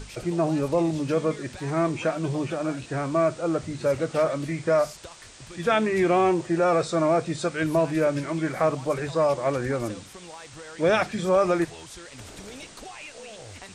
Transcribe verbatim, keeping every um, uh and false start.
لكنه يظل مجرد اتهام شأنه شأن الاتهامات التي ساقتها أمريكا بدعم إيران خلال السنوات السبع الماضية من عمر الحرب والحصار على اليمن. ويعكس هذا